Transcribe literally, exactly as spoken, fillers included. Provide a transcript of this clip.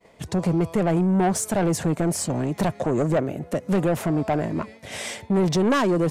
che metteva in mostra le sue canzoni, tra cui ovviamente The Girl from Ipanema. Nel gennaio del